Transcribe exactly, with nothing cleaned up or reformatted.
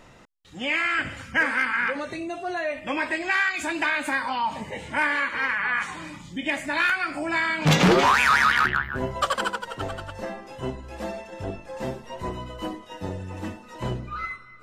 Yeah! Dumating na pala eh. Dumating lang isang daan sa ako. Bigas na lang ang kulang.